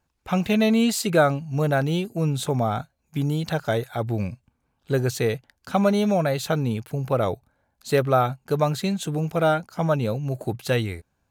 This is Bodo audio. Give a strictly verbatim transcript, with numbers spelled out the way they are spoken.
फांथेनायनि सिगां मोनानि उन समआ बिनि थाखाय आबुं, लोगोसे खामानि मावनाय साननि फुंफोराव जेब्ला गोबांसिन सुबुंफोरा खामानियाव मुखुब जायो।